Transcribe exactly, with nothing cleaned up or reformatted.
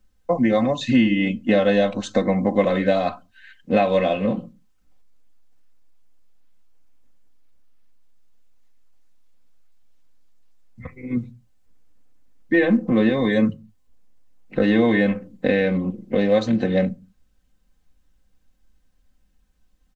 digamos, y, y ahora ya pues toca un poco la vida laboral, ¿no? Mm, Bien, lo llevo bien, lo llevo bien, eh, lo llevo bastante bien.